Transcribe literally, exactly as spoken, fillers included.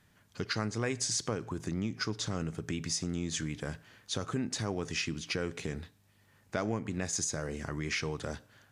Her translator spoke with the neutral tone of a B B C newsreader, so I couldn't tell whether she was joking. That won't be necessary, I reassured her.